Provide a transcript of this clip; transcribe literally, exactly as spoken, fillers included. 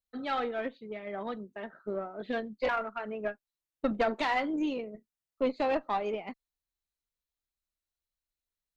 尿一段时间，然后你再喝，说这样的话那个会比较干净，会稍微好一点。